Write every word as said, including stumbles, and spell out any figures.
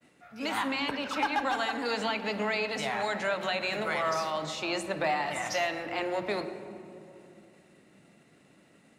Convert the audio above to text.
Miss yeah. Mandy Chamberlain, who is like the greatest yeah. wardrobe lady in the, the world. She is the best. Yes. And, and Whoopi...